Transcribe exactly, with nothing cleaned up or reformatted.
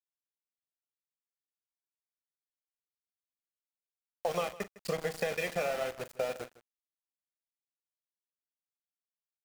Ona artık profesyonellerin karar vermesi lazım.